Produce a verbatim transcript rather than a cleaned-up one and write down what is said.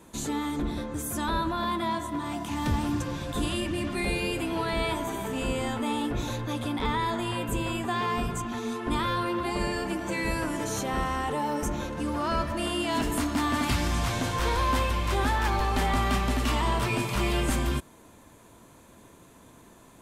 With someone of my kind, keep me breathing with a feeling like an L E D light. Now I'm moving through the shadows. You woke me up tonight. I know that everything's